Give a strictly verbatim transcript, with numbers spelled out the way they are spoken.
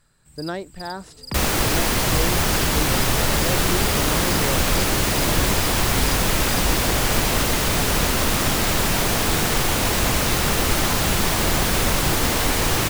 The night passed. The